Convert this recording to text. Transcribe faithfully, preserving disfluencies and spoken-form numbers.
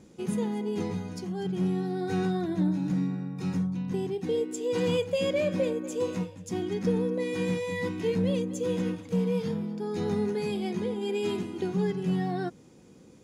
सारी चोरियां तेरे पीछे तेरे पीछे चल तू मैं आंखें मीचे तेरे हाथों में है मेरी डोरियां।